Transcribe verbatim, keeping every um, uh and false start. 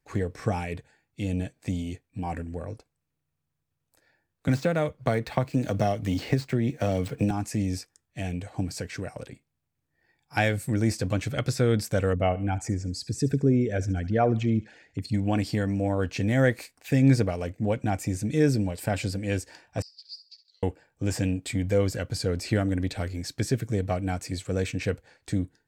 queer pride in the modern world. I'm going to start out by talking about the history of Nazis and homosexuality. I've released a bunch of episodes that are about Nazism specifically as an ideology. If you want to hear more generic things about like what Nazism is and what fascism is, I suggest you go listen to those episodes. Here I'm going to be talking specifically about Nazis' relationship to